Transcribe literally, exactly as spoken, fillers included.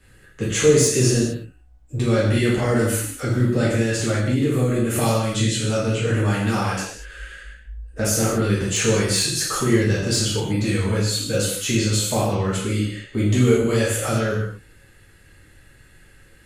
the choice isn't, do I be a part of a group like this? Do I be devoted to following Jesus with others, or do I not? That's not really the choice. It's clear that this is what we do as, as Jesus followers. We, we do it with other